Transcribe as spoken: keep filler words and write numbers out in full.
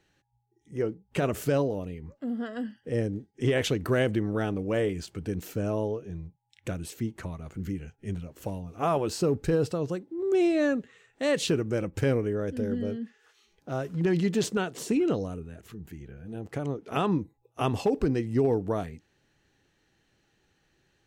you know, kind of fell on him. Uh-huh. And he actually grabbed him around the waist, but then fell and got his feet caught up, and Vita ended up falling. I was so pissed. I was like, man, that should have been a penalty right there. Mm-hmm. But, uh, you know, you're just not seeing a lot of that from Vita. And I'm kind of, I'm, I'm hoping that you're right.